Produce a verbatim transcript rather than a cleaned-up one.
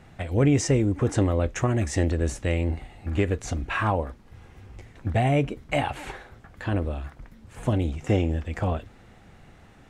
Right, what do you say we put some electronics into this thing and give it some power? Bag F, kind of a funny thing that they call it.